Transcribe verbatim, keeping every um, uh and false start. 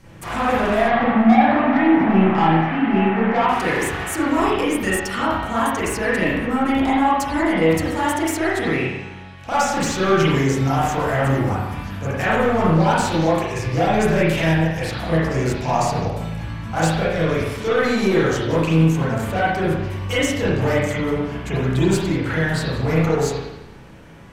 American Medical Dream Team on T V for doctors. So why is this top plastic surgeon promoting an alternative to plastic surgery? Plastic surgery is not for everyone, but everyone wants to look as young as they can as quickly as possible. I spent nearly thirty years looking for an effective, instant breakthrough to reduce the appearance of wrinkles